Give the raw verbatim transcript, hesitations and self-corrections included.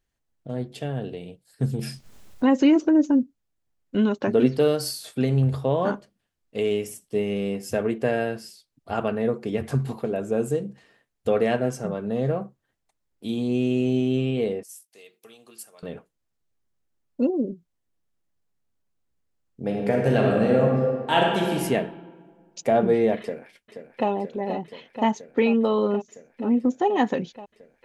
Ay, chale. ¿Las tuyas cuáles son? ¿Unos tacos? Doritos Flaming Ah, Hot, este, Sabritas habanero que ya tampoco las hacen, Toreadas habanero y este, Pringles habanero. uh, Me encanta el habanero artificial. Cabe aclarar, aclarar, cabe aclarar, aclarar, aclarar, Las aclarar, Pringles. aclarar, Me gustan las originales. aclarar.